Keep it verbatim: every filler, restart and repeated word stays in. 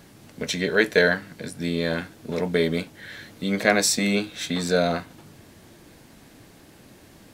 what you get right there is the uh, little baby. You can kind of see she's uh,